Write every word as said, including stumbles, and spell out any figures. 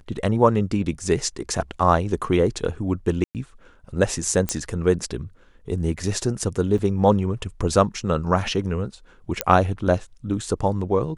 Did anyone indeed exist except I, the Creator, who would believe, unless his senses convinced him, in the existence of the living monument of presumption and rash ignorance which I had let loose upon the world?